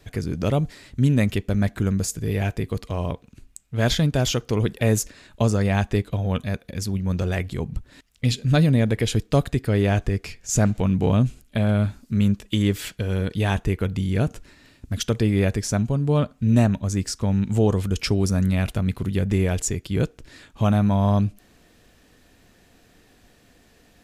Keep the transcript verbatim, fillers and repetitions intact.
következő darab mindenképpen megkülönbözteti a játékot a versenytársaktól, hogy ez az a játék, ahol ez úgymond a legjobb. És nagyon érdekes, hogy taktikai játék szempontból, mint év játék a díjat, meg stratégiai játék szempontból nem az iksz kom War of the Chosen nyerte, amikor ugye a dé el cé kijött, hanem a